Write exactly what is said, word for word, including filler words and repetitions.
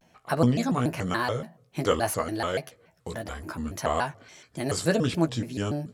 Abonniere meinen Kanal, hinterlasse ein Like oder deinen Kommentar, denn es würde mich motivieren,